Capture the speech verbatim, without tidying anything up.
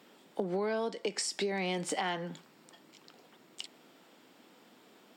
world experience and